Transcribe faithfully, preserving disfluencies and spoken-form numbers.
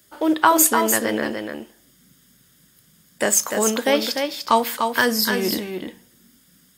und Ausländerinnen. Das Grundrecht auf Asyl.